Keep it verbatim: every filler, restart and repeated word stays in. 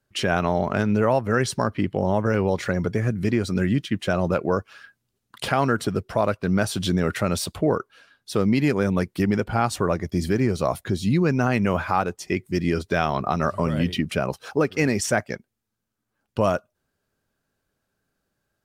channel, and they're all very smart people and all very well trained, but they had videos on their YouTube channel that were counter to the product and messaging they were trying to support. So immediately I'm like, give me the password, I'll get these videos off, because you and I know how to take videos down on our own right. YouTube channels, like in a second. But